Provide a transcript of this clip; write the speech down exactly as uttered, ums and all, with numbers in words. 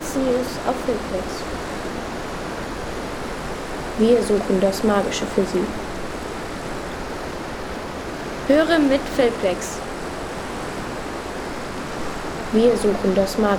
Sirius auf Wildnis. Wir suchen das Magische für Sie. Höre mit Filmplex. Wir suchen das Magische.